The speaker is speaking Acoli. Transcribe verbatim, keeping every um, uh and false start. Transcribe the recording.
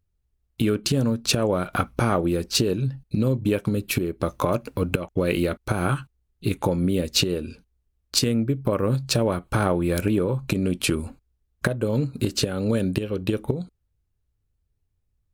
I otyeno cawa apar wi acel, n'obyek me cwer pa kot odok wa i apar i kom mia acel. Ceng bipoto cawa apar wi aryo ki nucu. Ka dong i ca ang'wen diko diko,